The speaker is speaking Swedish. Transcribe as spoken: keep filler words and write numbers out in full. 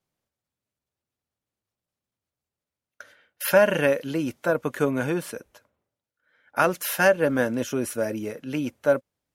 Färre litar på kungahuset. Allt färre människor i Sverige litar